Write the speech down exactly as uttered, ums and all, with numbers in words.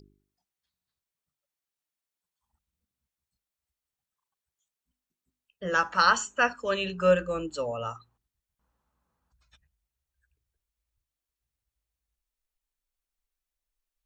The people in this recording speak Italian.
La pasta con il gorgonzola.